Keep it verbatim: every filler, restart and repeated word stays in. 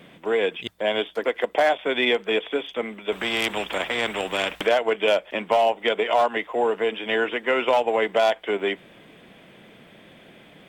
bridge, and it's the, the capacity of the system to be able to handle that. That would uh, involve uh, the Army Corps of Engineers. It goes all the way back to the